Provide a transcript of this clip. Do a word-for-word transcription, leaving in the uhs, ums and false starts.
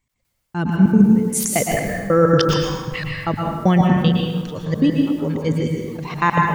uh, movements that converge of one main problem. The big problem is that you have had